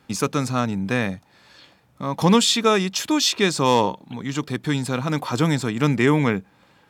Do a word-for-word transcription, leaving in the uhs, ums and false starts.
있었던 사안인데 어, 건호 씨가 이 추도식에서 뭐 유족 대표 인사를 하는 과정에서 이런 내용을